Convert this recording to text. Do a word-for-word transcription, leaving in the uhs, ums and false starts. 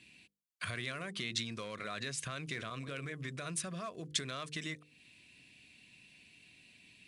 हरियाणा के जींद और राजस्थान के रामगढ़ में विधानसभा उपचुनाव के लिए